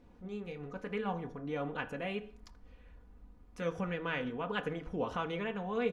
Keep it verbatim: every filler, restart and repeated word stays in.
นี่ไงมึงก็จะได้ลองอยู่คนเดียวมึงอาจจะได้เจอคนใหม่ๆหรือว่ามึงอาจจะมีผัวคราวนี้ก็ได้นะเว้ย